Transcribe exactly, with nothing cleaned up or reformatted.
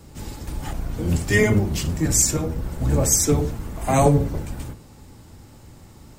um termo de intenção com relação ao